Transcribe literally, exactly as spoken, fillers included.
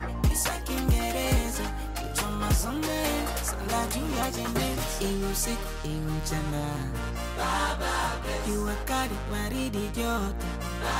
Kiingereza kichoma songe sala juu ya jembe iwe usiku iwe mchana baba iwe kali baridi joto